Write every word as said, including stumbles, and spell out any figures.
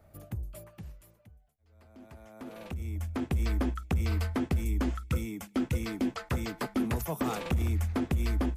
Deep, deep, deep, deep, deep, deep, deep,